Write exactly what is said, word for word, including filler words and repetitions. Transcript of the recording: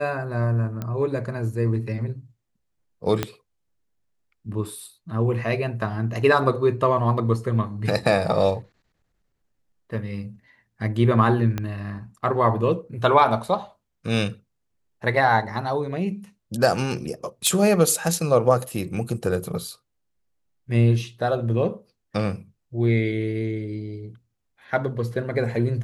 لا لا لا لا، هقول لك انا ازاي بيتعمل. قول لي. بص، اول حاجه انت انت اكيد عندك بيض طبعا، وعندك بسطرمه في البيت. اه. تمام. هتجيب يا معلم آه، اربع بيضات، انت لوحدك صح؟ امم. راجع جعان قوي ميت. لا، م... شوية بس حاسس ان الأربعة كتير، ممكن ثلاثة بس. ماشي، ثلاث بيضات. امم. و حبة بسطرمه كده حلوين،